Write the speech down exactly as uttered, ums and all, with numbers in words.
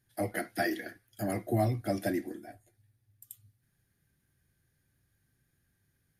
El captaire, amb el qual cal tenir bondat.